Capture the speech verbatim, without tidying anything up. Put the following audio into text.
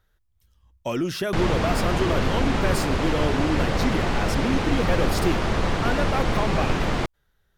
Olusegun Obasanjo na the only person wey don rule Nigeria as military head of state and later come back.